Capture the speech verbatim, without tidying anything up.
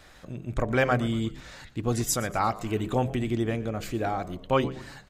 un problema di, di posizione tattica, di compiti che gli vengono affidati. Poi